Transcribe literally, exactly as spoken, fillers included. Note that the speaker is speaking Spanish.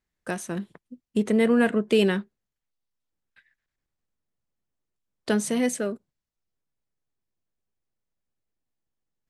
casa y tener una rutina. Entonces eso,